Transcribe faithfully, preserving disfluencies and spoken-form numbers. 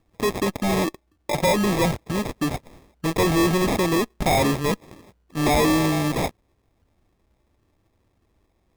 eu sei que hobbies artísticos muitas vezes eles são meio caros, né? Mas